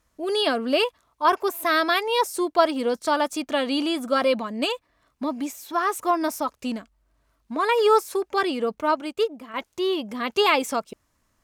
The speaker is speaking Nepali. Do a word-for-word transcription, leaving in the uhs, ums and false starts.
उनीहरूले अर्को सामान्य सुपरहिरो चलचित्र रिलिज गरे भन्ने म विश्वास गर्न सक्तिनँ। मलाई यो सुपरहिरो प्रवृत्ति घाँटी घाँटी आइसक्यो।